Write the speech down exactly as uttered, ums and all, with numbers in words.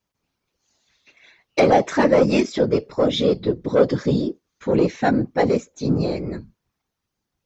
Elle a travaillé sur des projets de broderie pour les femmes palestiniennes.